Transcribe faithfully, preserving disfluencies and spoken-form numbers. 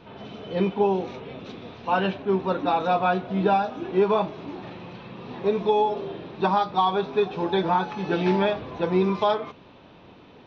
इनको फॉरेस्ट के ऊपर कार्रवाई की जाए एवं इनको जहां काबिज से छोटे घास की जमीन में जमीन पर